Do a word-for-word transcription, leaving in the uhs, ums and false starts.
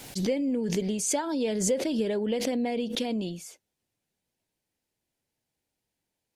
Ajdan n udlis-a yerza tagrawla tamarikanit.